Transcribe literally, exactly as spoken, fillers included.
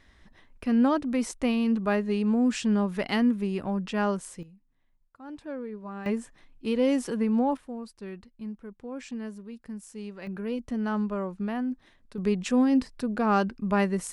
cannot be stained by the emotion of envy or jealousy. Contrariwise, it is the more fostered in proportion as we conceive a greater number of men to be joined to God by the